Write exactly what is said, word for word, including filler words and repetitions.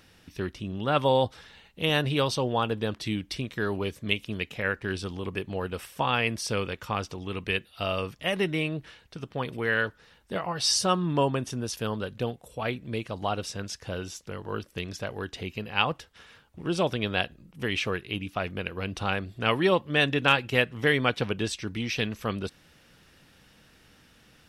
thirteen level. And he also wanted them to tinker with making the characters a little bit more defined, so that caused a little bit of editing to the point where there are some moments in this film that don't quite make a lot of sense because there were things that were taken out, resulting in that very short eighty-five minute runtime. Now, Real Men did not get very much of a distribution from the